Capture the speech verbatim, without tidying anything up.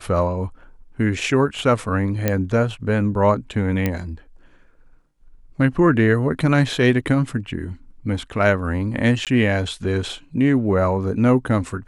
fellow whose short suffering had thus been brought to an end. "My poor dear, what can I say to comfort you?" Miss Clavering, as she asked this, knew well that no comfort